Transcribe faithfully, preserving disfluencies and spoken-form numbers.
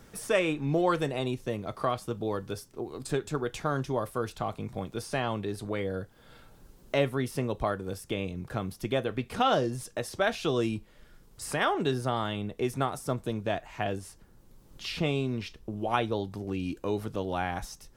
say more than anything across the board, this to, to return to our first talking point, the sound is where every single part of this game comes together, because especially sound design is not something that has changed wildly over the last